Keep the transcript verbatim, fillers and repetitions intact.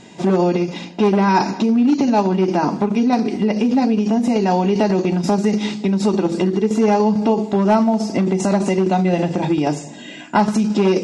Flores, que la que militen la boleta, porque es la, la, es la militancia de la boleta lo que nos hace que nosotros el trece de agosto podamos empezar a hacer el cambio de nuestras vidas. Así que